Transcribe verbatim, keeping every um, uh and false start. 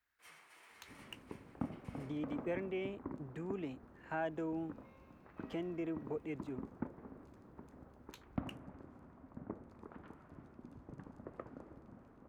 Didi ɓernde duule ha dow kendir boɗejum.